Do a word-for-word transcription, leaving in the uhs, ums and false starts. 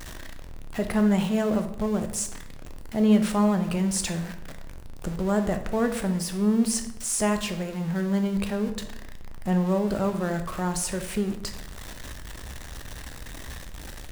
had come the hail of bullets, and he had fallen against her, the blood that poured from his wounds saturating her linen coat and rolled over across her feet.